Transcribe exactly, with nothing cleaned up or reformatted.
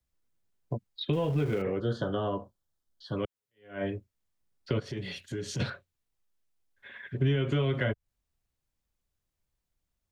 说到这个，我就想到想到 A I 做心理咨询，你有这种感